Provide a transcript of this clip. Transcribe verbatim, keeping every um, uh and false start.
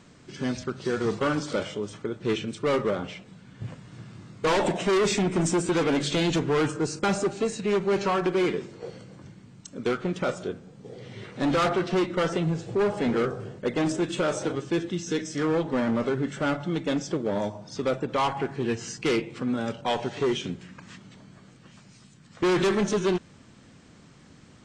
transfer care to a burn specialist for the patient's road rash. The altercation consisted of an exchange of words, the specificity of which are debated. They're contested. And Doctor Tate pressing his forefinger against the chest of a fifty-six-year-old grandmother who trapped him against a wall so that the doctor could escape from that altercation. There are differences in